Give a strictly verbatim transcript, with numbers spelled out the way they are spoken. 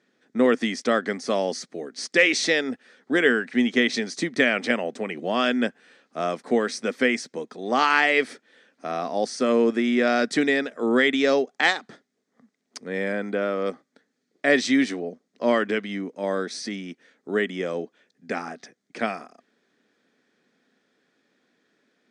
Northeast Arkansas Sports Station, Ritter Communications, Tubetown Channel twenty-one, uh, of course, the Facebook Live, uh, also the uh, TuneIn Radio app, and uh, as usual, R W R C radio dot com.